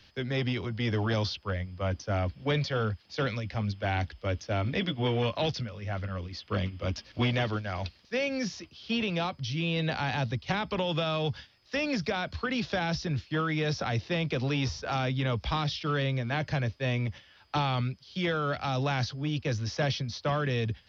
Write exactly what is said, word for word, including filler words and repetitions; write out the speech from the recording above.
that maybe it would be the real spring. But uh, winter certainly comes back. But uh, maybe we'll ultimately have an early spring, but we never know. Things heating up, Gene, uh, at the Capitol, though. Things got pretty fast and furious, I think, at least, uh, you know, posturing and that kind of thing um, here uh, last week as the session started.